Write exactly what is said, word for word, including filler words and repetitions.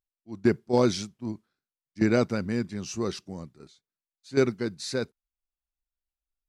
o depósito diretamente em suas contas. Cerca de